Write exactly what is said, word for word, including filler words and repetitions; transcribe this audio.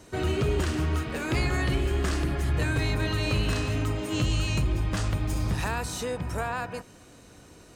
I should probably